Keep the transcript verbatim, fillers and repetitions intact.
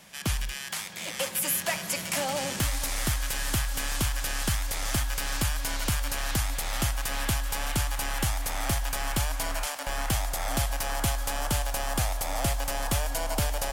It's a spectacle.